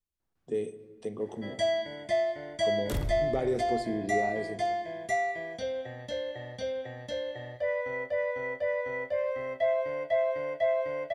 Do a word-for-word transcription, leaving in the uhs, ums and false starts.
de, tengo como, como varias posibilidades. Entonces.